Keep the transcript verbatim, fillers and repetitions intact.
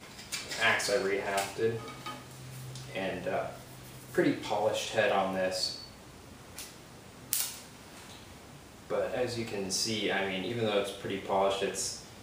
axe I rehafted, and uh, pretty polished head on this. But as you can see, I mean, even though it's pretty polished, it's